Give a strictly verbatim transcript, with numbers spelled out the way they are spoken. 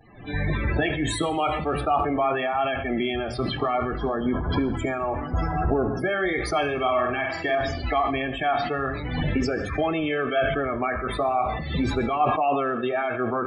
Thank you so much for stopping by the attic and being a subscriber to our YouTube channel. We're very excited about our next guest, Scott Manchester. He's a twenty-year veteran of Microsoft. He's the godfather of the Azure Virtual